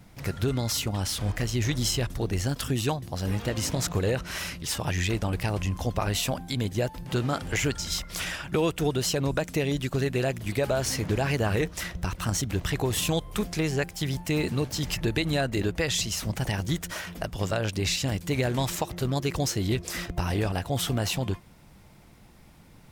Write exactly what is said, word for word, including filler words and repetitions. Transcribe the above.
Deux mentions à son casier judiciaire pour des intrusions dans un établissement scolaire. Il sera jugé dans le cadre d'une comparution immédiate demain jeudi. Le retour de cyanobactéries du côté des lacs du Gabas et de l'Arrêt d'Arrêt. Par principe de précaution, toutes les activités nautiques de baignade et de pêche y sont interdites. L'abreuvage des chiens est également fortement déconseillé. Par ailleurs, la consommation de